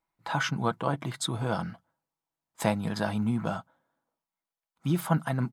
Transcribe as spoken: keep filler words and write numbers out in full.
Taschenuhr deutlich zu hören. Thaniel sah hinüber. Wie von einem